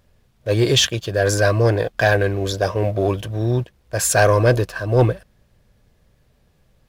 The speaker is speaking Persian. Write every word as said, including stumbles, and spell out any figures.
و یه عشقی که در زمان قرن نوزدهم بولد بود و سرآمد تمام